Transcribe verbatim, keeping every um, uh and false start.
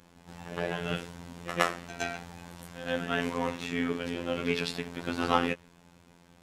And I'm going to leave the meter stick because it's on it.